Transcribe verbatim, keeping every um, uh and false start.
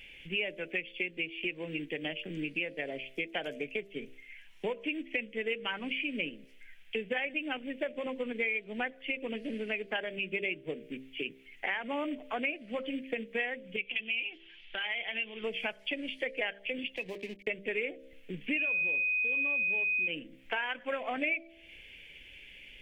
দিয়ে যত এসছে দেশি এবং ইন্টারন্যাশনাল মিডিয়া যারা আসছে তারা দেখেছে ভোটিং সেন্টারে মানুষই নেই। প্রিজাইডিং অফিসার কোনো কোনো জায়গায় ঘুমাচ্ছে, কোনো কোনো জায়গায় তারা নিজেরাই ভোট দিচ্ছে। এমন অনেক ভোটিং সেন্টার যেখানে প্রায় আমি বলবো সাতচল্লিশটা কি আটচল্লিশটা ভোটিং সেন্টারে জিরো ভোট, কোনো ভোট নেই। তারপরে অনেক